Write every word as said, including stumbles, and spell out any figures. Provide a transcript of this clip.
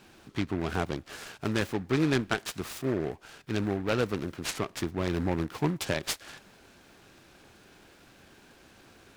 people were having, and therefore bringing them back to the fore in a more relevant and constructive way in a modern context